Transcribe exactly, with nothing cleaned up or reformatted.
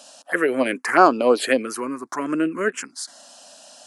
Everyone in town knows him as one of the prominent merchants.